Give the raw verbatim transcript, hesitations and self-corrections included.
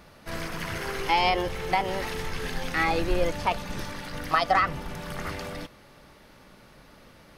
And then I will check my drum.